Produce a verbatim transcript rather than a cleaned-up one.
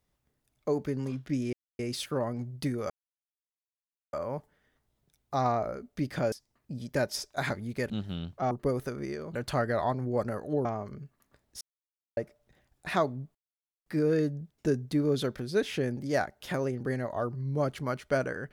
openly be a strong duo, uh, because that's how you get mm-hmm. uh, both of you a target on one or, or um, like how good the duos are positioned. Yeah, Kelly and Brando are much much better